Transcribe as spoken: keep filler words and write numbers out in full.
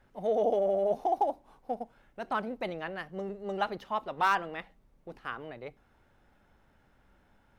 โอ้โหแล้วตอนที่เป็นอย่างนั้นน่ะมึงมึงรับผิดชอบกับบ้านมึงไหมกูถามมึงหน่อยดิ